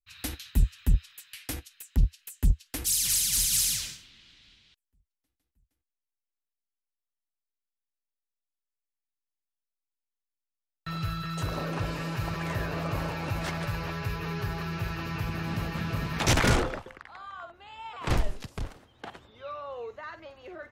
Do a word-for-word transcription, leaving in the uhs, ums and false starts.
That made me hurt